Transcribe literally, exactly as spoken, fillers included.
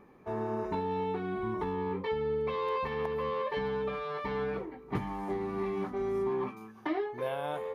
Nah.